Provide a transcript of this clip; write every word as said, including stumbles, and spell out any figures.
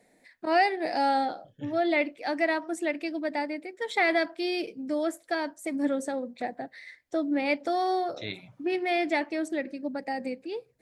और अ, वो लड़के अगर आप उस लड़के को बता देते तो शायद आपकी दोस्त का आपसे भरोसा उठ जाता। तो मैं तो जी। भी मैं जाके उस लड़के को बता देती।